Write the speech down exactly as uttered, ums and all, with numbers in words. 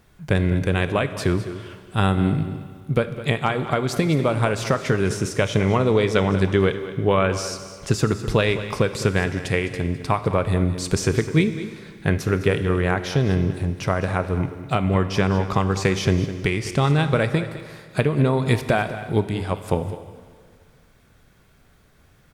than than I'd like to. Um, but I, I was thinking about how to structure this discussion, and one of the ways I wanted to do it was to sort of play clips of Andrew Tate and talk about him specifically, and sort of get your reaction, and, and try to have a, a more general conversation based on that. But I think, I don't know if that will be helpful.